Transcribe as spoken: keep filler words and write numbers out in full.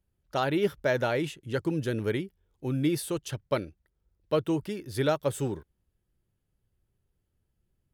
تاریخ پیدائش یکم جنوری انیس سو چھپن، پتوکی ضلع قصور